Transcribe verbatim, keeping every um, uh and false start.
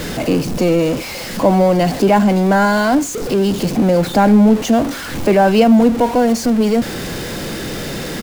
este, como unas tiras animadas y que me gustaban mucho, pero había muy poco de esos videos.